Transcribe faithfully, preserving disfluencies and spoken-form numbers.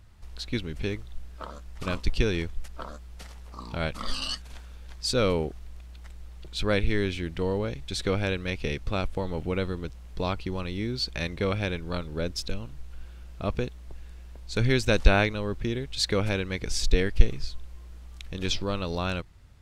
Excuse me, pig. I'm gonna have to kill you. Alright. So, so right here is your doorway. Just go ahead and make a platform of whatever block you want to use, and go ahead and run redstone up it. So here's that diagonal repeater. Just go ahead and make a staircase, and just run a line of